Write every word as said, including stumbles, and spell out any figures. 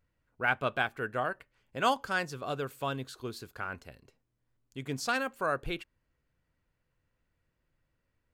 Wrap Up After Dark, and all kinds of other fun exclusive content. You can sign up for our Patreon